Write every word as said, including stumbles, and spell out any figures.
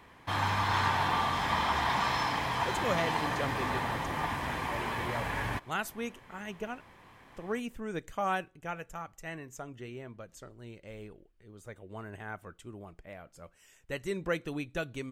Let's go ahead and jump into my top video. Last week, I got three through the cut, got a top ten in Sungjae Im, but certainly a it was like a one and a half or two to one payout. So that didn't break the week. Doug Gim